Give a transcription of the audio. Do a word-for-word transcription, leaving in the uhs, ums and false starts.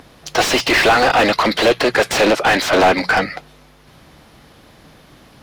dass sich die Schlange eine komplette Gazelle einverleiben kann.